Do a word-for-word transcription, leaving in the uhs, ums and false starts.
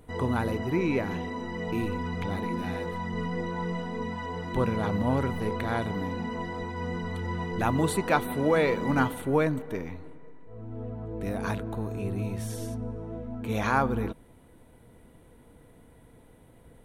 con alegría y claridad. Por el amor de Carmen, la música fue una fuente de arco iris que abre